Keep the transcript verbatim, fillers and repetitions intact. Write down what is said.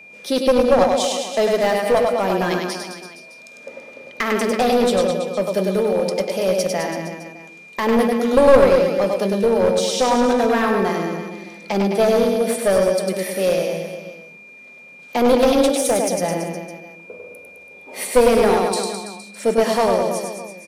keeping watch over their flock by night. And an angel of the Lord appeared to them, and the glory of the Lord shone around them, and they were filled with fear. And the angel said to them, "Fear not, for behold,